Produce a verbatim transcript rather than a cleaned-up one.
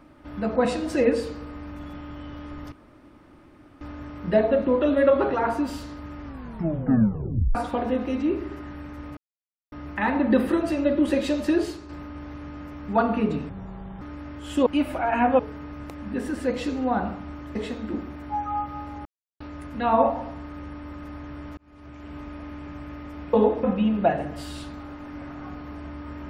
The question says that the total weight of the class is forty-five kilograms and the difference in the two sections is one kilogram. So if I have a, this is section one, section two. Now, so beam balance.